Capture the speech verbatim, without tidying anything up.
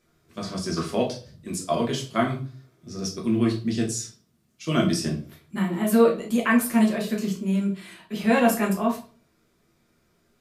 Was, was dir sofort ins Auge sprang? Also das beunruhigt mich jetzt schon ein bisschen. Nein, also die Angst kann ich euch wirklich nehmen. Ich höre das ganz oft.